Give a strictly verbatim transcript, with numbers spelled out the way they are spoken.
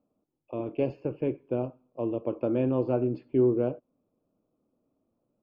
A aquest efecte, el Departament els ha d'inscriure